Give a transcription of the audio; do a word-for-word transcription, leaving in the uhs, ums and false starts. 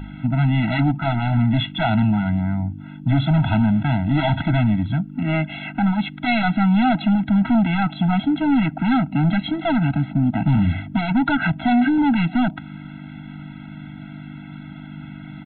이들은 이 애국가가 하는 게 쉽지 않은 모양이에요. 뉴스는 봤는데 이게 어떻게 된 일이죠? 네, 한 오십 대 여성이요. 중국 동풍대요. 기화 신청을 했고요. 면접 심사를 받았습니다. 음. 네, 애국가 가창 항목에서